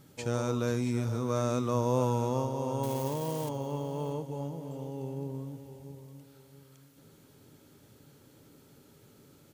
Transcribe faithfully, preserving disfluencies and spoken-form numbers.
عليه ولا